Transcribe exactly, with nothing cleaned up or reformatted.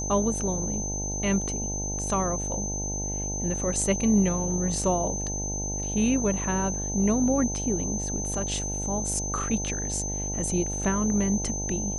always lonely, empty, sorrowful, and the forsaken gnome resolved that he would have no more dealings with such false creatures as he had found men to be.